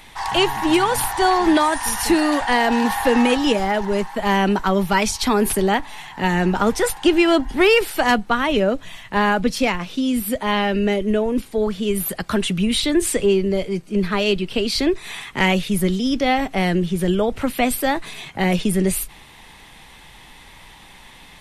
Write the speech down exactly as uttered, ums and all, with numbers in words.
If you're still not too um, familiar with um, our Vice-Chancellor, um, I'll just give you a brief uh, bio. Uh, but yeah, he's um, known for his uh, contributions in in higher education. Uh, he's a leader. Um, he's a law professor. Uh, he's an